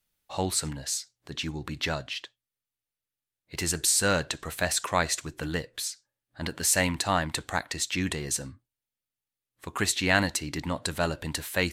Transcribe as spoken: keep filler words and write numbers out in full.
wholesomeness that you will be judged. It is absurd to profess Christ with the lips and at the same time to practice Judaism, for Christianity did not develop into faith